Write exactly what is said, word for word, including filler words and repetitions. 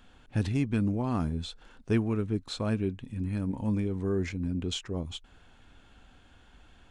Had he been wise, they would have excited in him only aversion and distrust.